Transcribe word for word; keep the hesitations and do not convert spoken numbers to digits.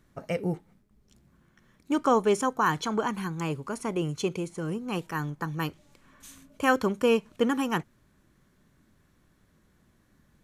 ở e u. Nhu cầu về rau quả trong bữa ăn hàng ngày của các gia đình trên thế giới ngày càng tăng mạnh. Theo thống kê, từ năm hai nghìn